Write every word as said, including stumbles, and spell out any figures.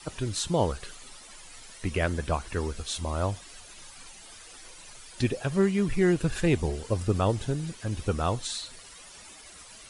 "Captain Smollett," began the doctor with a smile, "did ever you hear the fable of the mountain and the mouse?"